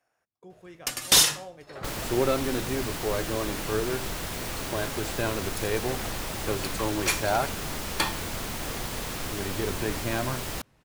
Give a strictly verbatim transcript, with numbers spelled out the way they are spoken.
So what I'm going to do before I go any further, clamp this down to the table because it's only tack. I'm going to get a big hammer.